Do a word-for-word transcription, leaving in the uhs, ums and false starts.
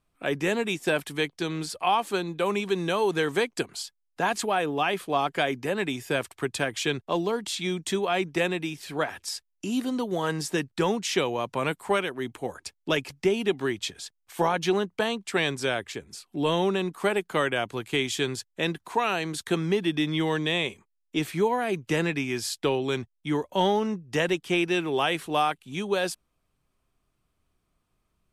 Identity theft victims often don't even know they're victims. That's why LifeLock Identity Theft Protection alerts you to identity threats, even the ones that don't show up on a credit report, like data breaches, fraudulent bank transactions, loan and credit card applications, and crimes committed in your name. If your identity is stolen, your own dedicated LifeLock U S